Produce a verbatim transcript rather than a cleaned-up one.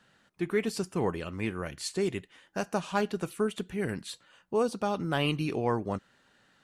The greatest authority on meteorites stated that the height of the first appearance was about ninety or one.